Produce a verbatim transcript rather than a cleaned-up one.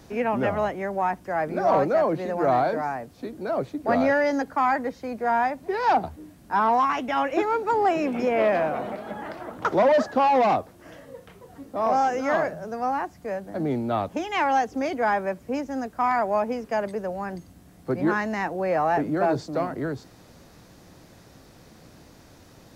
You don't no. never let your wife drive. You no, always no, have to be she the drives. One that drives. She, no, she drives. When you're in the car, does she drive? Yeah. Oh, I don't even believe you. Lois, call up. Oh, well, no. you're, well, that's good. I mean, not... He never lets me drive. If he's in the car, well, he's got to be the one but behind that wheel. That but you're the star. You're a